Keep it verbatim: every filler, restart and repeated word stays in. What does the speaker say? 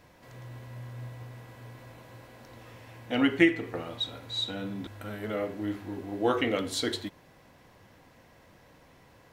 and repeat the process. And uh, you know, we've, we're working on sixty